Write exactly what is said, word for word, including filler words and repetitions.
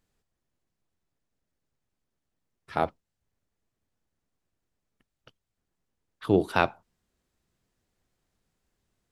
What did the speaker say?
ครับถูกครับ